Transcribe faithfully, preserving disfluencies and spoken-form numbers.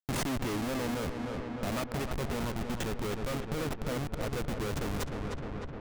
이게 이면에는 남아프리카 공화국이 제도했던 팔레스타인 자제국에서